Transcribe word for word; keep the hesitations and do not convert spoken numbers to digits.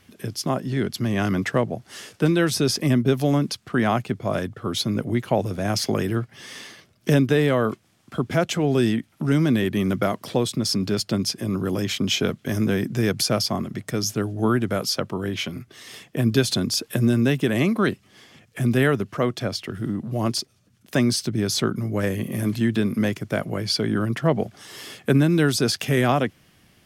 it's not you, it's me, I'm in trouble. Then there's this ambivalent, preoccupied person that we call the vacillator, and they are perpetually ruminating about closeness and distance in relationship, and they, they obsess on it because they're worried about separation and distance, and then they get angry, and they are the protester who wants things to be a certain way, and you didn't make it that way, so you're in trouble. And then there's this chaotic